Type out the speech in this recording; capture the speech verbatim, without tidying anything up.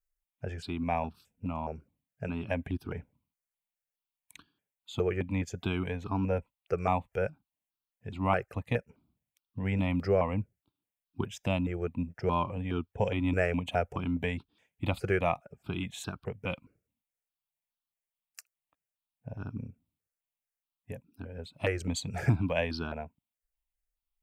as you see, mouth, norm, and then your M P three. So what you'd need to do is on the, the mouth bit, is right click it, rename drawing, which then you would draw and you would put in your name, which I put in B. You'd have to do that for each separate bit. Um, yeah, there it is. A is missing, but A is there now.